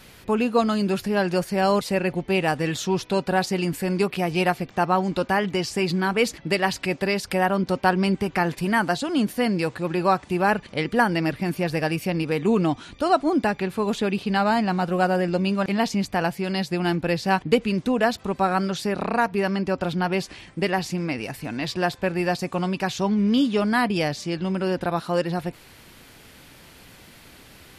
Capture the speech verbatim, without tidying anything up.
Polígono industrial de Oceaor se recupera del susto tras el incendio que ayer afectaba a un total de seis naves, de las que tres quedaron totalmente calcinadas. Un incendio que obligó a activar el plan de emergencias de Galicia nivel uno. Todo apunta a que el fuego se originaba en la madrugada del domingo en las instalaciones de una empresa de pinturas, propagándose rápidamente a otras naves de las inmediaciones. Las pérdidas económicas son millonarias y el número de trabajadores afectados